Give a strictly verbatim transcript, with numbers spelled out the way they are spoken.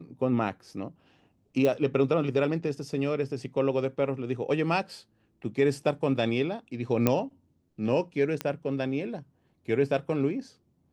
con Max, ¿no? Y a, le preguntaron literalmente a este señor, este psicólogo de perros, le dijo, oye, Max, ¿tú quieres estar con Daniela? Y dijo, no, no quiero estar con Daniela, quiero estar con Luis.